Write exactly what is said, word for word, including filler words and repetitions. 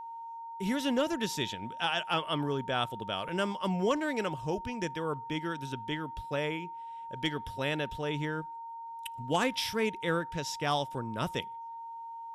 Here's another decision I, I'm really baffled about, and I'm I'm wondering and I'm hoping that there are bigger there's a bigger play, a bigger plan at play here. Why trade Eric Paschall for nothing?